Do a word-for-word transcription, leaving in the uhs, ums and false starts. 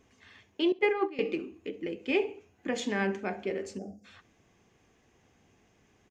Interrogative એટલે કે પ્રશ્નાર્થ વાક્ય રચના.